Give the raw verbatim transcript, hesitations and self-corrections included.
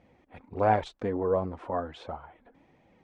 At last they were on the far side.